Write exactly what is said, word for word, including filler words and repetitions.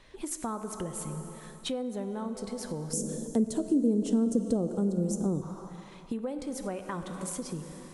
His father's blessing, Gienzo mounted his horse, and tucking the enchanted dog under his arm, he went his way out of the city,